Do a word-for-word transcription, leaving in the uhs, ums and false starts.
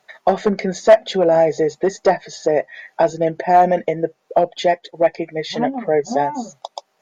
often conceptualizes this deficit as an impairment in the object recognition process.